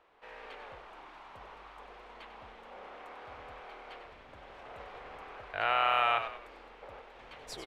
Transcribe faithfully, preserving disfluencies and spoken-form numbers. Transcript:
Ah, zu